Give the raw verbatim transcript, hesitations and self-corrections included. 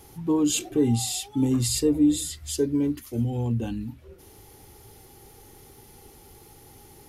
BuzzSpace may service segments for more than